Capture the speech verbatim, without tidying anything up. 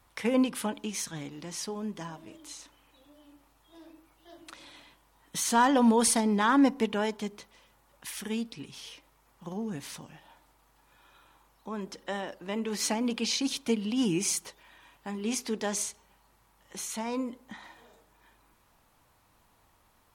König von Israel, der Sohn Davids. Salomo, sein Name bedeutet friedlich, ruhevoll. Und äh, wenn du seine Geschichte liest, dann liest du, dass sein,